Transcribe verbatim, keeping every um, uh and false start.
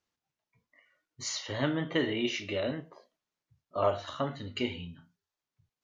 Msefhament ad iyi-ceyyɛent ɣer texxamt n Kahina.